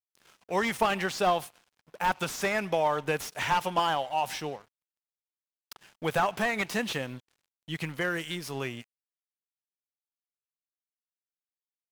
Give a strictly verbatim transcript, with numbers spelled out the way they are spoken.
Or you find yourself at the sandbar that's half a mile offshore. Without paying attention, you can very easily